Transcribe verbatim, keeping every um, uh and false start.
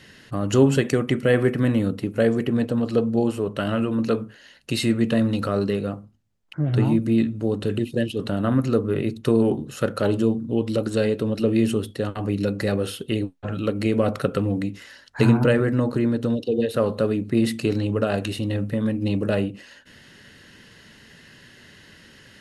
हाँ, job security private में नहीं होती। प्राइवेट में तो मतलब बॉस होता है ना, जो मतलब किसी भी टाइम निकाल देगा। हाँ तो हाँ। ये भी बहुत डिफरेंस होता है ना। मतलब एक तो सरकारी जॉब वो लग जाए तो मतलब ये सोचते हैं हाँ भाई लग गया, बस एक बार लग गई बात खत्म होगी। लेकिन हाँ प्राइवेट नौकरी में तो मतलब ऐसा होता है भाई, पे स्केल नहीं बढ़ाया किसी ने, पेमेंट नहीं बढ़ाई।